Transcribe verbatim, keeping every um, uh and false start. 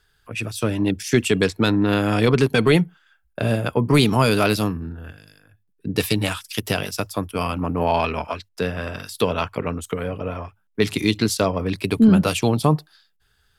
jeg har ikke vært så inne i FutureBuilt, men jeg har jobbet litt med Bream, og Bream har jo et veldig sånn definert kriteriesett, sånn at du har en manual og alt står der, hvordan du skal gjøre det, og hvilke ytelser og hvilke dokumentasjon, mm. sånt.